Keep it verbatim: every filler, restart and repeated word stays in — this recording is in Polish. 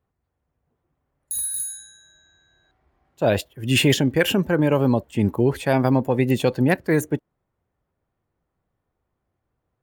Cześć. W dzisiejszym pierwszym premierowym odcinku chciałem Wam opowiedzieć o tym, jak to jest być